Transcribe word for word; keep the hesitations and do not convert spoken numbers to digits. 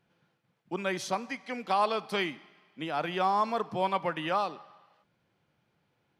உன்னை சந்திக்கும் காலத்தை நீ அறியாமற் போனபடியால்